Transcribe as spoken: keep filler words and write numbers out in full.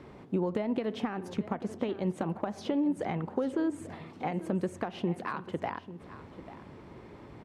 You will then get a chance to participate in some questions and quizzes and some discussions after that.